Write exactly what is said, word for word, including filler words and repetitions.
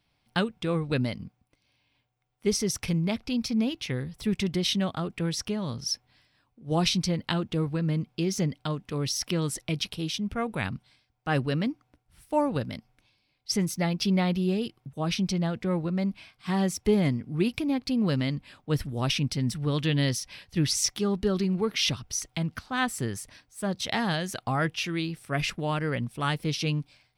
Outdoor women. This is connecting to nature through traditional outdoor skills. Washington Outdoor Women is an outdoor skills education program by women for women. Since nineteen ninety-eight, Washington Outdoor Women has been reconnecting women with Washington's wilderness through skill-building workshops and classes such as archery, freshwater and fly fishing,